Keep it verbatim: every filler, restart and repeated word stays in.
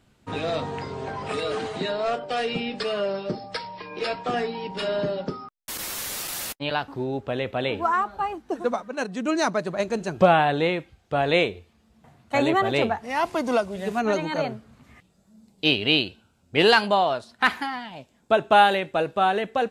يا يا ya Thaibah, ya Thaibah. Ini lagu Bale-Bale. Apa itu? Coba benar judulnya apa coba yang kenceng? Bale-Bale. Kayak gimana coba? Ya apa itu lagunya? Gimana lagu kamu? Iri, bilang bos. Hai, bal-bale, bal-bale, bal